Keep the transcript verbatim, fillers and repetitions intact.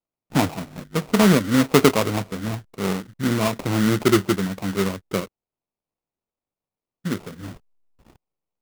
はいはいはい。オーストラリアもね、そういうとこありますよね。こう、みんなこのインクルーシブな感じがあって。いいですよね。